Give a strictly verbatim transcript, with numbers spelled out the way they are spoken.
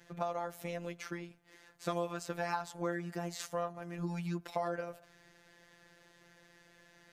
about our family tree. Some of us have asked, where are you guys from? I mean, who are you part of?